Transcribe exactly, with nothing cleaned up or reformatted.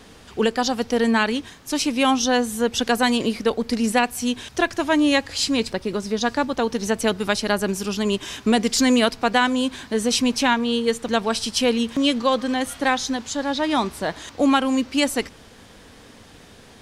U lekarza weterynarii, co się wiąże z przekazaniem ich do utylizacji, traktowanie jak śmieć takiego zwierzaka, bo ta utylizacja odbywa się razem z różnymi medycznymi odpadami, ze śmieciami. Jest to dla właścicieli niegodne, straszne, przerażające. Umarł mi piesek.